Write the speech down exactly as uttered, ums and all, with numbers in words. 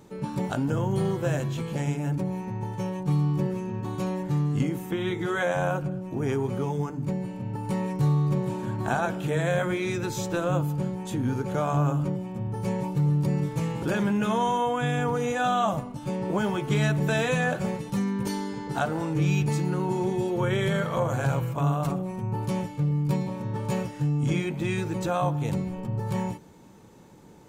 I know that you can. You figure out where we're going. I carry the stuff to the car. Let me know where we are when we get there. I don't need to know where or how far. You do the talking,